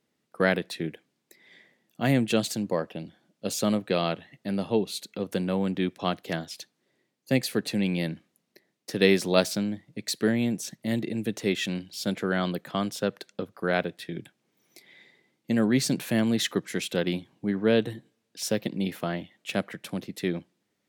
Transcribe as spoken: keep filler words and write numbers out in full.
Gratitude. I am Justin Barton, a son of God and the host of the Know and Do podcast. Thanks for tuning in. Today's lesson, experience, and invitation center around the concept of gratitude. In a recent family scripture study, we read Second Nephi chapter twenty-two.